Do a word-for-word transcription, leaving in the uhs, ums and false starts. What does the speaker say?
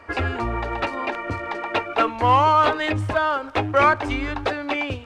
The morning sun brought you to me.